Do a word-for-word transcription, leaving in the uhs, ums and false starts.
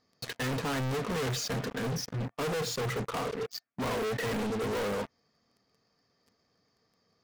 to anti-nuclear sentiments and other social causes while retaining the royal